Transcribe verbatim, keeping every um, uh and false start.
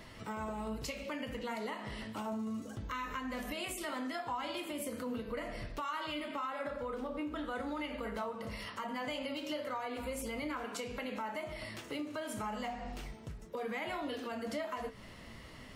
Check பண்றதுக்குலாம் இல்ல. அந்த ஃபேஸ்ல வந்து ஆயிலி ஃபேஸ் இருக்கவங்களுக்கு கூட பால் ஏடு பாலோட போடும்போது பிம்பிள் வருமோன்னு எனக்கு ஒரு டவுட். அதனால தான் எங்க வீட்டுல இருக்கிற ஆயிலி ஃபேஸ் இல்லைன்னு நான் அவருக்கு செக் பண்ணி பார்த்தேன், பிம்பிள்ஸ் வரல. ஒருவேளை உங்களுக்கு வந்துட்டு அது